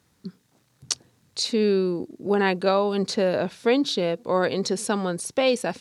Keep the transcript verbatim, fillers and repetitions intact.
to when I go into a friendship or into someone's space, I